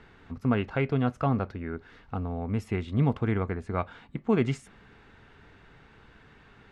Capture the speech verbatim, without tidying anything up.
つまり対等に扱うんだというあのメッセージにも取れるわけですが、一方で実際